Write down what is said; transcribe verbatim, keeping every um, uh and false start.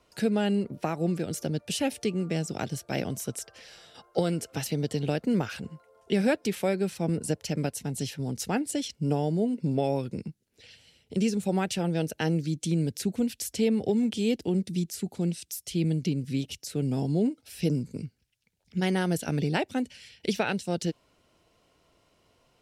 kümmern, warum wir uns damit beschäftigen, wer so alles bei uns sitzt und was wir mit den Leuten machen. Ihr hört die Folge vom September zwanzig fünfundzwanzig, Normung morgen. In diesem Format schauen wir uns an, wie DIN mit Zukunftsthemen umgeht und wie Zukunftsthemen den Weg zur Normung finden. Mein Name ist Amelie Leibrand. Ich verantworte